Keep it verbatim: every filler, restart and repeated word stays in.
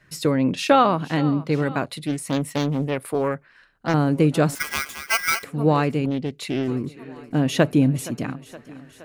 during the Shah, and they were about to do the same thing, and therefore uh, they just why they needed to uh, shut the embassy down.